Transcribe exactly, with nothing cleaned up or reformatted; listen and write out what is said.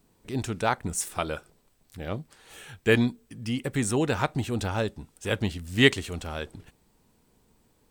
Into Darkness falle. Ja? Denn die Episode hat mich unterhalten. Sie hat mich wirklich unterhalten.